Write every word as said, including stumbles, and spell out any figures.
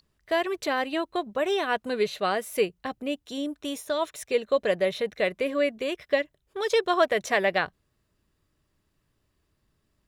कर्मचारियों को बड़े आत्मविश्वास से अपने कीमती सॉफ्ट स्किल को प्रदर्शित करते हुए देखकर मुझे बहुत अच्छा लगा।